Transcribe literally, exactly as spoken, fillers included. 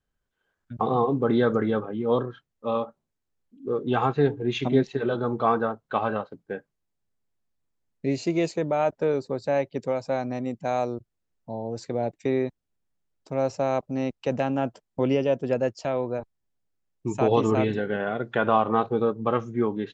हाँ हाँ, बढ़िया बढ़िया भाई। और अ, यहाँ से हम ऋषिकेश से अलग हम कहाँ जा कहाँ जा सकते हैं? ऋषिकेश के बाद सोचा है कि थोड़ा सा नैनीताल, और उसके बाद फिर थोड़ा सा अपने केदारनाथ हो लिया जाए तो ज़्यादा अच्छा होगा। साथ ही बहुत बढ़िया साथ जगह है यार, केदारनाथ में तो बर्फ भी होगी।